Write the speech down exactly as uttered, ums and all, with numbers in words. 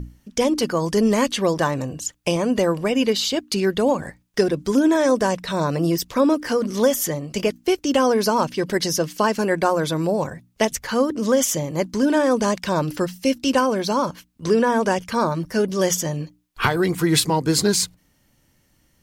Dentigold and natural diamonds. And they're ready to ship to your door. Go to Blue Nile dot com and use promo code LISTEN to get fifty dollars off your purchase of five hundred dollars or more. That's code LISTEN at Blue Nile dot com for fifty dollars off. Blue Nile dot com, code LISTEN. Hiring for your small business?